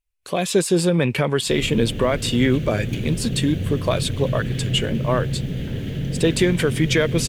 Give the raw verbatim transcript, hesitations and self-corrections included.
Classicism in Conversation is brought to you by the Institute for Classical Architecture and Art. Stay tuned for future episodes.